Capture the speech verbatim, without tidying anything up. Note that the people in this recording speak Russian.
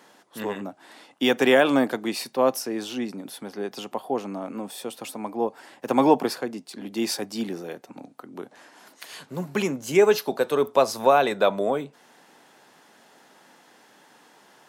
условно. Mm-hmm. И это реальная как бы ситуация из жизни. В смысле, это же похоже на ну, все, что, что могло... Это могло происходить. Людей садили за это. Ну, как бы... Ну, блин, девочку, которую позвали домой...